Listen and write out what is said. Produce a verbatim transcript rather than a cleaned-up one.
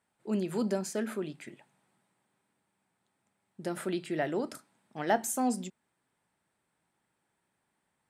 au niveau d'un seul follicule. D'un follicule à l'autre, en l'absence du